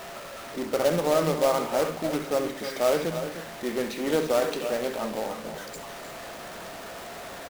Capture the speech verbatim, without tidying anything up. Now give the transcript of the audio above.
Die Brennräume waren halbkugelförmig gestaltet, die Ventile seitlich hängend angeordnet.